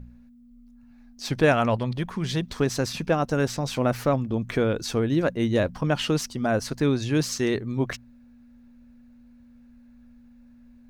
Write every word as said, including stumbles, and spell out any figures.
Super, alors donc du coup j'ai trouvé ça super intéressant sur la forme, donc euh, sur le livre, et il y a la première chose qui m'a sauté aux yeux, c'est mots-clés.